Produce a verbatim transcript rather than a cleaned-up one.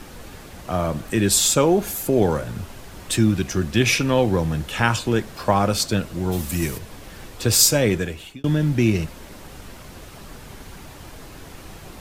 Um, it is so foreign to the traditional Roman Catholic Protestant worldview to say that a human being